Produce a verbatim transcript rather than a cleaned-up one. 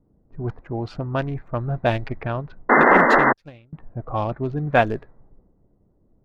to withdraw some money from her bank account, but when Chen claimed her card was invalid.